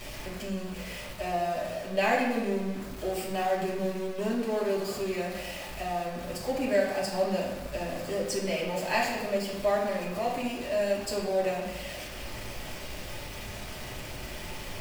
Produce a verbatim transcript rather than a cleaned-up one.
die uh, naar die miljoen of naar de miljoenen door wilde groeien, uh, het copywerk uit handen uh, te nemen of eigenlijk een beetje partner in copy uh, te worden.